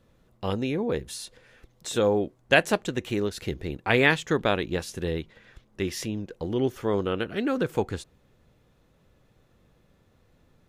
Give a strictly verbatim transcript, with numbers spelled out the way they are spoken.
on the airwaves. So that's up to the Calyx campaign. I asked her about it yesterday. They seemed a little thrown on it. I know they're focused